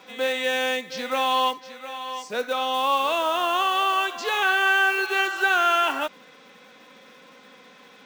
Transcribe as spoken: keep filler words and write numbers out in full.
به یک رام صدا